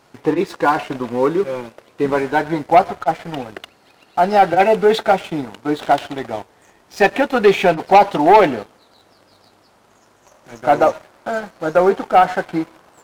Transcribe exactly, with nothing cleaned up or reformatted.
três caixas do molho. É. Tem variedade que vem quatro caixas no olho. A Niagara é dois caixinhos, dois cachos legal. Se aqui eu tô deixando quatro olhos, cada, é, vai dar oito caixas aqui.